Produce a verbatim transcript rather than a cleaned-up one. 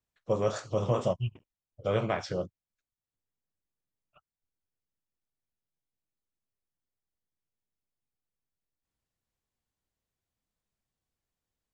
否则否则我早就我早就买车了。